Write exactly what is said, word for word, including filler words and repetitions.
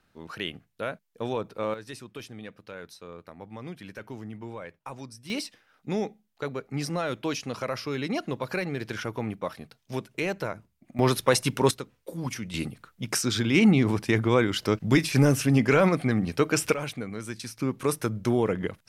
хрень, да, вот, здесь вот точно меня пытаются там обмануть, или такого не бывает. А вот здесь, ну, как бы не знаю точно, хорошо или нет, но, по крайней мере, трешаком не пахнет. Вот это может спасти просто кучу денег. И, к сожалению, вот я говорю, что быть финансово неграмотным не только страшно, но и зачастую просто дорого.